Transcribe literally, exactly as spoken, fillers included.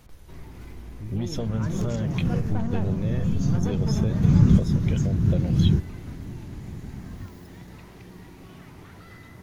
huit cent vingt-cinq route d'Annonay, zéro sept trois cent quarante Talensieux.